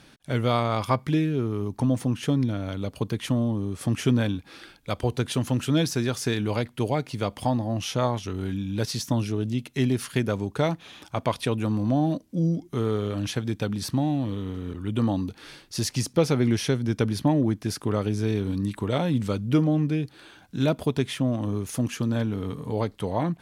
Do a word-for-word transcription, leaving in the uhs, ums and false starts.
Elle va rappeler euh, comment fonctionne la, la protection euh, fonctionnelle. La protection fonctionnelle, c'est-à-dire c'est le rectorat qui va prendre en charge euh, l'assistance juridique et les frais d'avocat à partir du moment où euh, un chef d'établissement euh, le demande. C'est ce qui se passe avec le chef d'établissement où était scolarisé euh, Nicolas. Il va demander la protection euh, fonctionnelle euh, au rectorat